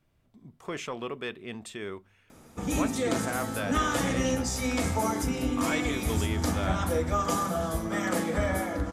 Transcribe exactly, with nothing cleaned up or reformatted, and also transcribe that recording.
push a little bit into, once you have that information, I do believe that